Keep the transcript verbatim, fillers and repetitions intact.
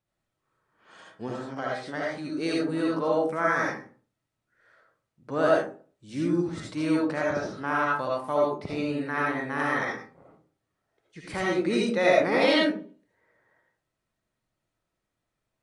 When somebody smack you, it will go flying. But you still gotta smile for fourteen ninety-nine. You can't beat that, man.